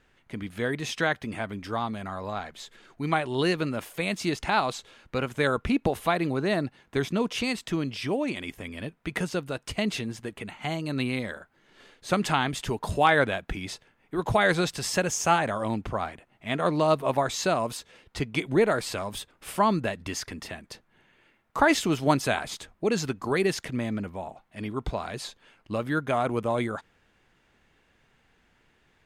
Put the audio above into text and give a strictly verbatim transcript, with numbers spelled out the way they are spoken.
It can be very distracting having drama in our lives. We might live in the fanciest house, but if there are people fighting within, there's no chance to enjoy anything in it because of the tensions that can hang in the air. Sometimes, to acquire that peace, it requires us to set aside our own pride and our love of ourselves to get rid ourselves from that discontent. Christ was once asked, "What is the greatest commandment of all?" And he replies, "Love your God with all your